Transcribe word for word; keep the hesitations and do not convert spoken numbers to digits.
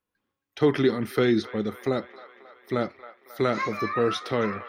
Totally unfazed by the flap, flap, flap of the burst tire.